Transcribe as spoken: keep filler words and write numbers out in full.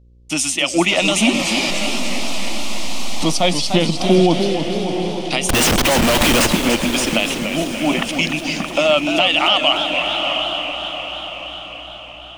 Das ist eher Odi Anderson? Das heißt, ich wäre tot. Heißt, der ist gestorben. Okay, das tut mir jetzt ein bisschen leid. Ruhe in Frieden. Ähm, nein, aber...